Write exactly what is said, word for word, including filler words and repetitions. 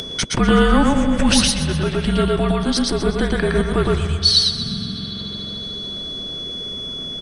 Però no fou possible perquè la porta estava tancada per dins.